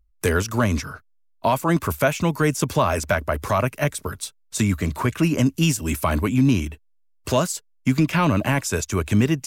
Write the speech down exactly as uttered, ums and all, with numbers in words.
there's Grainger, offering professional-grade supplies backed by product experts so you can quickly and easily find what you need. Plus, you can count on access to a committed